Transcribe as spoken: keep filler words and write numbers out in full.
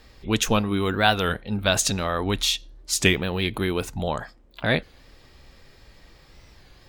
which one we would rather invest in or which statement we agree with more. All right.